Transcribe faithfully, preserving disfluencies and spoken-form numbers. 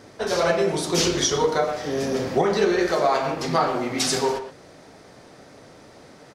Ndabarani musuko cyo bishoboka wongere wereka abantu impano wibitseho